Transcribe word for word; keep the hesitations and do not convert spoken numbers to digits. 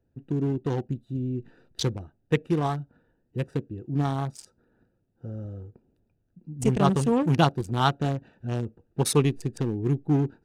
kulturu toho pití, třeba tequila, jak se pije u nás, možná to, možná to znáte, posolit si celou ruku,